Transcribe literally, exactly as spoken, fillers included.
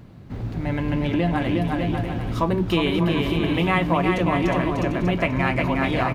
ทำไมมันมันมีเรื่องอะไรเรื่องอะไรเขาเป็นเกย์ที่มันมันไม่ง่ายพอที่จะมองจะจะไม่แต่งงานกับคนนี้หรอ